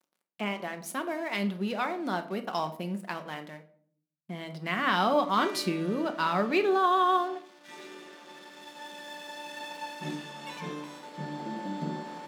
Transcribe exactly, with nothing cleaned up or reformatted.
And I'm Summer, and we are in love with all things Outlander. And now, on to our read-along!